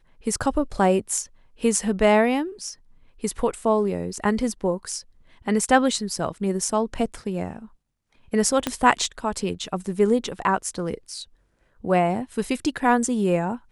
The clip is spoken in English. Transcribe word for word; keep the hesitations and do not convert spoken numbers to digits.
his copper plates, his herbariums, his portfolios, and his books, and established himself near the Salpêtrière, in a sort of thatched cottage of the village of Austerlitz, where, for fifty crowns a year,